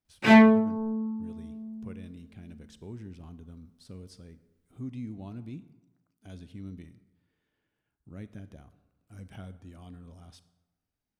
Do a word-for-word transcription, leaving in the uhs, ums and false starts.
haven't really put any kind of exposures onto them. So it's like, who do you want to be as a human being? Write that down. I've had the honor the last